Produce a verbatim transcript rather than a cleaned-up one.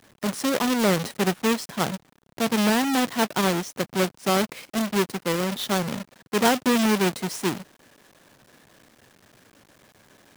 and so I learned for the first time that a man might have eyes that were dark and beautiful and shining, without being able to see.